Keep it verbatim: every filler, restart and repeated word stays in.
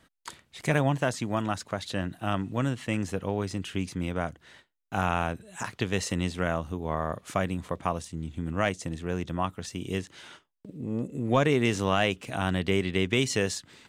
Shiketa, I wanted to ask you one last question. Um, one of the things that always intrigues me about uh, activists in Israel who are fighting for Palestinian human rights and Israeli democracy is w- what it is like on a day-to-day basis